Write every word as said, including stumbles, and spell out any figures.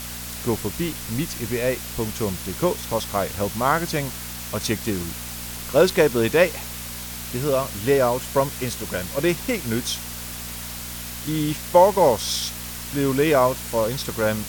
Gå forbi mit e b a punktum d k skråstreg help marketing og tjek det ud. Redskabet i dag, det hedder Layout from Instagram, og det er helt nyt. I forgårs blev layout for Instagram